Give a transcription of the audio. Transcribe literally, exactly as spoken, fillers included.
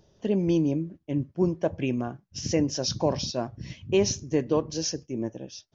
El diàmetre mínim en punta prima sense escorça és de dotze centímetres.